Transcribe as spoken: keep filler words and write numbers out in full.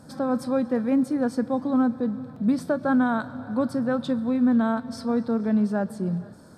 стават своите венци да се поклонат пред бистата на Гоце Делчев во име на своите организации.